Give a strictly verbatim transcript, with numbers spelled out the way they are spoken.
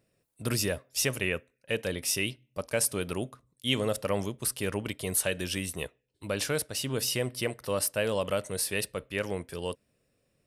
Друзья, всем привет! Это Алексей, подкаст «Твой друг», и вы на втором выпуске рубрики «Инсайды жизни». Большое спасибо всем тем, кто оставил обратную связь по первому пилоту.